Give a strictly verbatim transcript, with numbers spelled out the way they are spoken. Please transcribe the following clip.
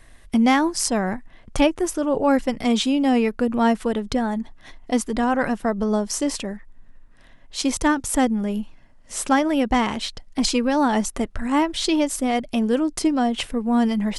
And now, sir, take this little orphan as you know your good wife would have done, as the daughter of her beloved sister." She stopped suddenly, slightly abashed, as she realized that perhaps she had said a little too much for one in her